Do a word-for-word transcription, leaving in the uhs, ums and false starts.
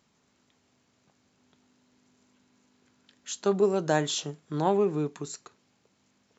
что было дальше новый выпуск